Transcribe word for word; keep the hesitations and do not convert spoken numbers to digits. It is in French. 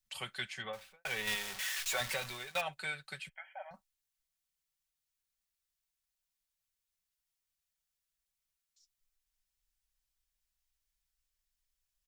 truc que tu vas faire et c'est un cadeau énorme que, que tu peux faire, hein.